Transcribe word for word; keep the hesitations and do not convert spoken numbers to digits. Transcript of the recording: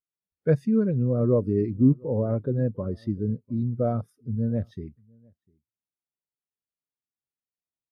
Beth yw'r enw a roddir i grŵp o organebau sydd yn un fath yn enetig?